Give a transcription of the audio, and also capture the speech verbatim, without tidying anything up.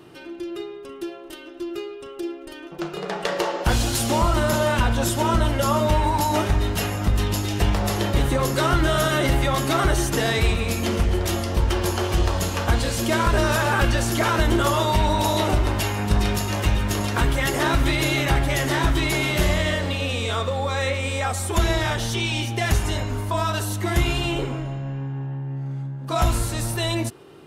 I just wanna, I just wanna know if you're gonna, if you're gonna stay. I just gotta, I just gotta know. I can't have it, I can't have it any other way. I swear she's destined for the screen. Closest thing to